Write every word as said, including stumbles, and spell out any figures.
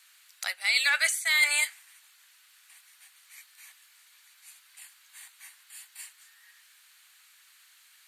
طيب هاي اللعبة الثانية.